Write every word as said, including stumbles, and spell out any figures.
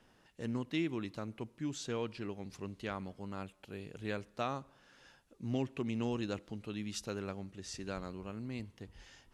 notevoli, tanto più se oggi lo confrontiamo con altre realtà molto minori dal punto di vista della complessità naturalmente.